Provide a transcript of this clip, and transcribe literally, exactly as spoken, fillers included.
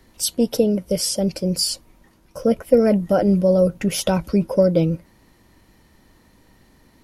Speaking this sentence, click the red button below to stop recording.